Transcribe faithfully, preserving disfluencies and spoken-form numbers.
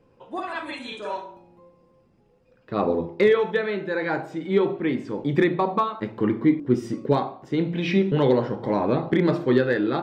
Buon appetito! Cavolo. E ovviamente ragazzi io ho preso i tre babà, eccoli qui, questi qua semplici, uno con la cioccolata, prima sfogliatella,